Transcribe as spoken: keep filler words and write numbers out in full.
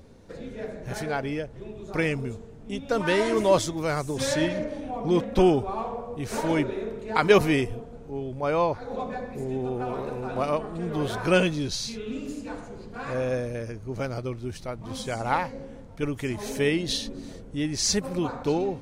refinaria prêmio. E também o nosso governador Cid lutou e foi, a meu ver, o maior, o maior um dos grandes é, governadores do estado do Ceará, pelo que ele fez, e ele sempre lutou